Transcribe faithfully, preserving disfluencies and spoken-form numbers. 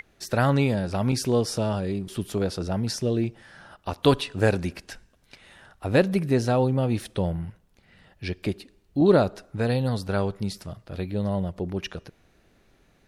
strany a zamyslel sa, hej, sudcovia sa zamysleli a toť verdikt. A verdikt je zaujímavý v tom, že keď Úrad verejného zdravotníctva, tá regionálna pobočka,